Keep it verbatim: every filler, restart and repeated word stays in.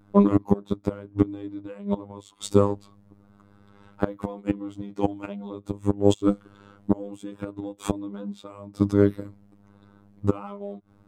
een korte tijd beneden de engelen was gesteld. Hij kwam immers niet om engelen te verlossen, maar om zich het lot van de mensen aan te trekken. Daarom